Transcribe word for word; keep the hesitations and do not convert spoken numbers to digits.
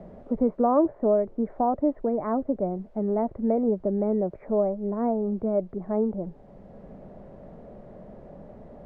With his long sword he fought his way out again, and left many of the men of Troy lying dead behind him.